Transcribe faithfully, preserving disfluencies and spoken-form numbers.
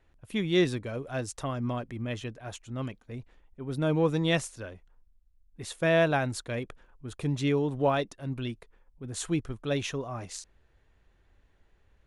A few years ago, as time might be measured astronomically, it was no more than yesterday. This fair landscape was congealed white and bleak with a sweep of glacial ice.